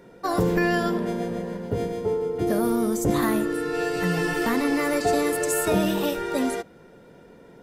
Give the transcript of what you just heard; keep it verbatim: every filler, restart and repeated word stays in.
Those tights, I never find another chance to say hey things.